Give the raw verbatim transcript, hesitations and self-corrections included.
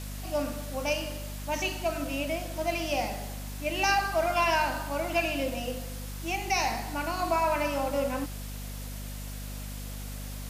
உடை, வசிக்கும் வீடு முதலிய எல்லா பொருளா பொருள்களிலுமே இந்த மனோபாவனையோடு நம்